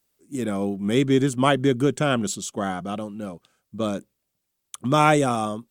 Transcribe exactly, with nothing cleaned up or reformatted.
you know, maybe this might be a good time to subscribe. I don't know. But my um,